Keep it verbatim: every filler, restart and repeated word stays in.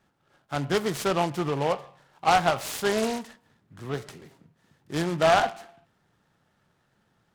And David said unto the Lord, I have sinned greatly in that